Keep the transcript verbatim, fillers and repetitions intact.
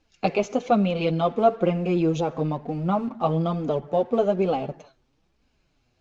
Aquesta família noble prengué i usà com a cognom el nom del poble de Vilert.